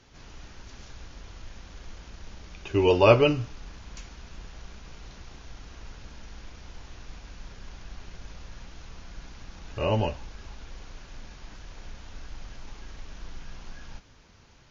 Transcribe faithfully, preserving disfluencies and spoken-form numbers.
two eleven, come on.